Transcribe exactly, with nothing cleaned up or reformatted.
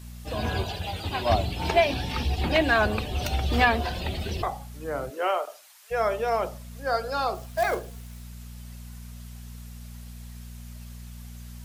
Hey, Renan. Yeah. Yeah, yeah, yeah, yeah, yeah, yeah. Ew.